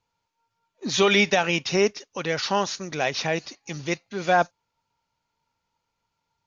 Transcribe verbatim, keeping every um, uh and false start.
Solidarität oder Chancengleichheit im Wettbewerb